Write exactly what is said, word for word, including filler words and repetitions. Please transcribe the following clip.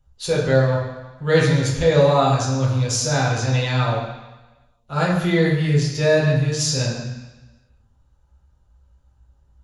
said Beryl, raising his pale eyes and looking as sad as any owl. "I fear he is dead in his sin."